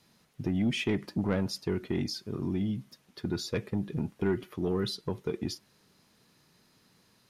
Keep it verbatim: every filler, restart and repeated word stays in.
The U-shaped grand staircase lead to the second and third floors of the estate.